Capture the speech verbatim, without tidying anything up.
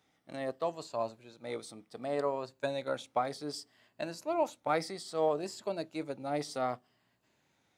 And the adobo sauce, which is made with some tomatoes, vinegar, spices, and it's a little spicy, so this is going to give a nice uh,